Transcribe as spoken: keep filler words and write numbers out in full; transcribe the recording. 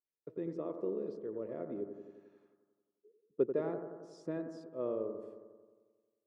things off the list or what have you. But that sense of